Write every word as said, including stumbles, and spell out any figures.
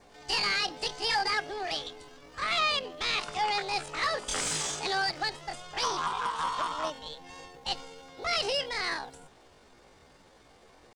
Dead-eyed Dick-tailed outrage. I'm master in this house! And all at once the strange... It's Mighty Mouse!